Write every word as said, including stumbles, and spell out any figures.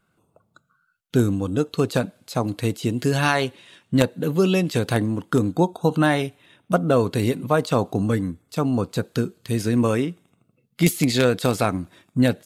Từ một nước thua trận trong Thế chiến thứ hai, Nhật đã vươn lên trở thành một cường quốc hôm nay, bắt đầu thể hiện vai trò của mình trong một trật tự thế giới mới. Kissinger cho rằng Nhật